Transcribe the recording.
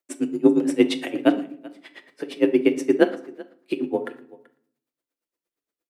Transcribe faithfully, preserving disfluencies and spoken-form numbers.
new message icon. So here we can see the, see the keyboard.